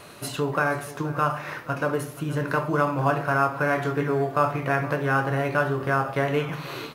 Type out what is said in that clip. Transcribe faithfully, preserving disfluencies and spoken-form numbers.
show का x to का मतलब इस सीज़न का पूरा माहौल ख़राब करा है, जो कि लोगों को काफ़ी टाइम तक याद रहेगा, जो कि आप कह लें